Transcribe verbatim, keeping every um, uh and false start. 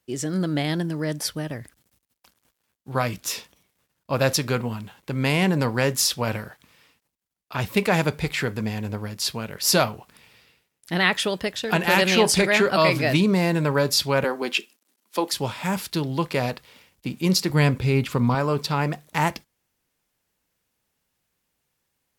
season, The Man in the Red Sweater. Right. Oh, that's a good one. The Man in the Red Sweater. I think I have a picture of the Man in the Red Sweater. So, an actual picture? An actual picture okay, of good. The Man in the Red Sweater, which folks will have to look at the Instagram page from Milo Time at